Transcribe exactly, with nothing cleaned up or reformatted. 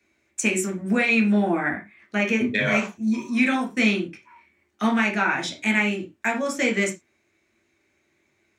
tastes way more. Like it, yeah. like y- you don't think, oh my gosh. And I, I will say this,